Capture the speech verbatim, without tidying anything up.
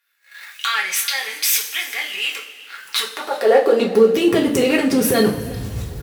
ఆ రెస్టారెంట్ శుభ్రంగా లేదు. చుట్టుపక్కల కొన్ని బొద్దింకలు తిరగడం చూశాను.